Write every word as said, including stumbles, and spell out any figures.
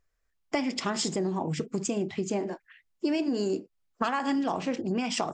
但是长时间的话，我是不建议推荐的，因为你麻辣烫你老是里面少